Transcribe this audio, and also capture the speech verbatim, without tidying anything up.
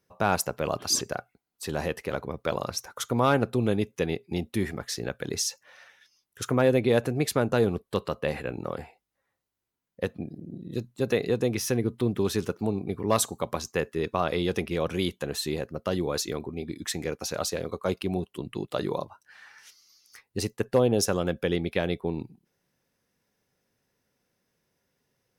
päästä pelata sitä sillä hetkellä, kun mä pelaan sitä, koska mä aina tunnen itteni niin tyhmäksi siinä pelissä. Koska mä jotenkin ajattelin, että miksi mä en tajunnut tota tehdä noin. Et joten, jotenkin se niinku tuntuu siltä, että mun niinku laskukapasiteetti vaan ei jotenkin ole riittänyt siihen, että mä tajuaisin jonkun niinku yksinkertaisen asian, jonka kaikki muut tuntuu tajuava. Ja sitten toinen sellainen peli, mikä niinku